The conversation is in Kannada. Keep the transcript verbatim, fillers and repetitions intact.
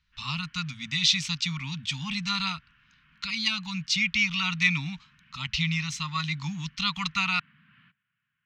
ಭಾರತದ ವಿದೇಶಿ ಸಚಿವರು ಜೋರಿದಾರ. ಕೈಯಾಗೊಂದ್ ಚೀಟಿ ಇರ್ಲಾರ್ದೇನು ಕಠಿಣಿರ ಸವಾಲಿಗೂ ಉತ್ತರ ಕೊಡ್ತಾರ.